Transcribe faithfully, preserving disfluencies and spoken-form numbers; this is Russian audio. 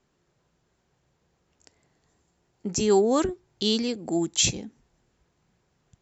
диор или гуччи